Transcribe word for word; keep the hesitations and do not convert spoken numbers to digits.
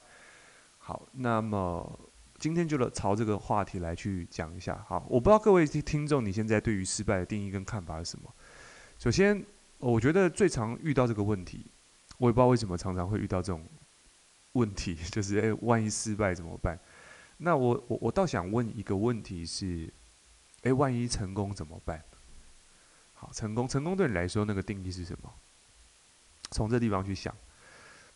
好，那么今天就朝这个话题来去讲一下。好，我不知道各位听众你现在对于失败的定义跟看法是什么？首先，我觉得最常遇到这个问题，我也不知道为什么常常会遇到这种问题，就是哎，万一失败怎么办？那我我我倒想问一个问题是，哎，万一成功怎么办？好，成功成功对你来说那个定义是什么？从这地方去想。